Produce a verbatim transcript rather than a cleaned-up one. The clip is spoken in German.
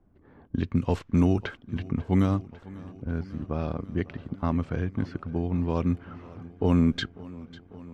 litten oft Not, litten Hunger. Äh, sie war wirklich in arme Verhältnisse geboren worden und